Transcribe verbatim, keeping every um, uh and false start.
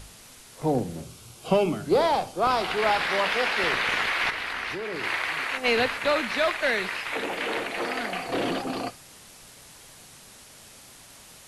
Homer. Homer. Yes, right. You have four fifty. Judy. Hey, let's go Jokers.